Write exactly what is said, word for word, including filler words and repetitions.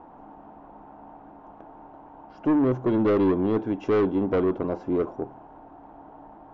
Что у меня в календаре? Мне отвечают день полета на сверху.